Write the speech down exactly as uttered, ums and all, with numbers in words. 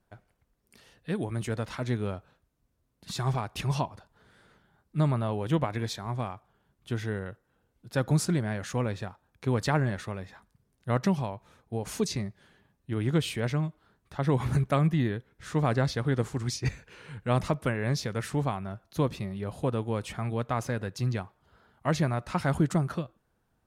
哎，我们觉得他这个想法挺好的。那么呢，我就把这个想法就是在公司里面也说了一下，给我家人也说了一下。然后正好我父亲有一个学生，他是我们当地书法家协会的副主席，然后他本人写的书法呢作品也获得过全国大赛的金奖，而且呢他还会篆刻。